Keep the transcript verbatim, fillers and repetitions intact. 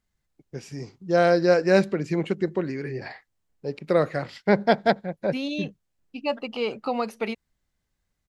Pues sí, ya, ya, ya desperdicié mucho tiempo libre ya. Hay que trabajar. Sí, fíjate que como experiencia